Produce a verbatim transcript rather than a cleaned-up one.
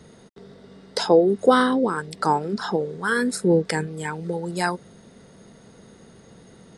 土瓜灣港島灣附近有無休